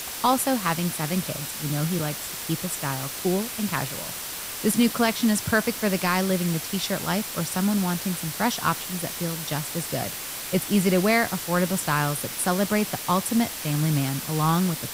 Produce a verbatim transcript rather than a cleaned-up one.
Also, having seven kids, we know he likes to keep his style cool and casual. This new collection is perfect for the guy living the t-shirt life or someone wanting some fresh options that feel just as good. It's easy to wear, affordable styles that celebrate the ultimate family man, along with the